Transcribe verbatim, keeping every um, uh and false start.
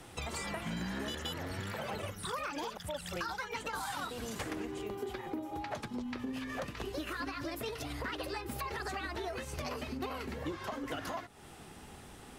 For free. Open the door! B B's YouTube channel. You call that limping? I can limp circles around you! You talk the talk!